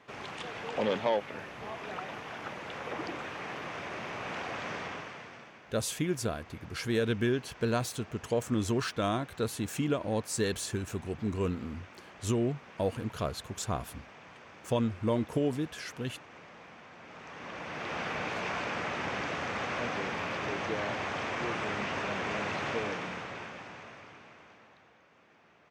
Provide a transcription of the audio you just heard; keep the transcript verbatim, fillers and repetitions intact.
on een halter. Das vielseitige Beschwerdebild belastet Betroffene so stark, dass sie vielerorts Selbsthilfegruppen gründen. So auch im Kreis Cuxhaven. Von Long-Covid spricht